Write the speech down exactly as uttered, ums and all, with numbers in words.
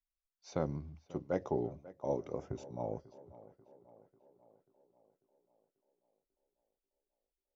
some tobacco out of his mouth.